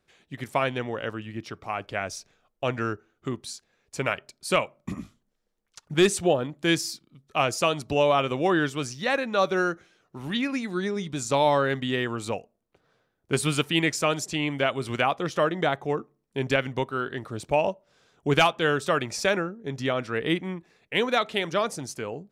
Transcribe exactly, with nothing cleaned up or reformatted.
You can find them wherever you get your podcasts under Hoops Tonight. So this one, this uh, Suns blowout of the Warriors was yet another really, really bizarre N B A result. This was a Phoenix Suns team that was without their starting backcourt in Devin Booker and Chris Paul, without their starting center in DeAndre Ayton, and without Cam Johnson still.